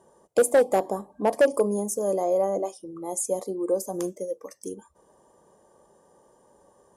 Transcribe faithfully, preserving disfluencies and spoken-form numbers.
Esta etapa marca el comienzo de la era de la gimnasia rigurosamente deportiva.